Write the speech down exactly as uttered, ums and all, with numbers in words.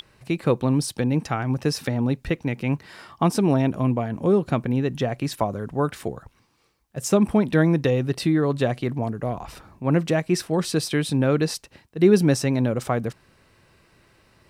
Jackie Copeland was spending time with his family picnicking on some land owned by an oil company that Jackie's father had worked for. At some point during the day, the two-year-old Jackie had wandered off. One of Jackie's four sisters noticed that he was missing and notified their